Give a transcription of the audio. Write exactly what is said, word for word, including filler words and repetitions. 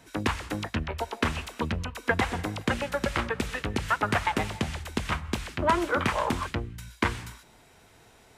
Wonderful.